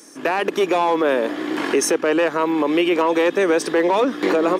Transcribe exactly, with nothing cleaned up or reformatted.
Dad की गांव में। इससे पहले हम मम्मी के गांव गए थे वेस्ट बंगाल। कल हम